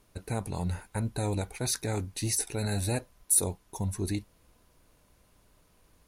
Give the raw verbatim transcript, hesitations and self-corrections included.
la tablon antaŭ la preskaŭ ĝisfrenezeco konfuzita